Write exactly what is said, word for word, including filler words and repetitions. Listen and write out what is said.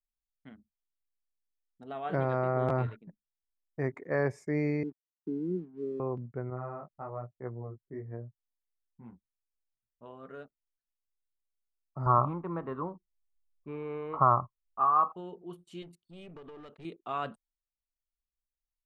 हम्म। मतलब आवाज नहीं करती, बोलती है आ, लेकिन। एक ऐसी चीज जो बिना आवाज के बोलती है। हम्म। और हाँ। हिंट मैं दे दूं कि हाँ। आप उस चीज की बदौलत ही आज